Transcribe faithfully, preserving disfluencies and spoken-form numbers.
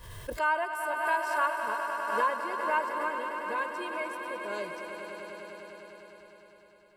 प्रकारक सबटा शाखा राज्यक राजधानी राँची मे स्थित अछि।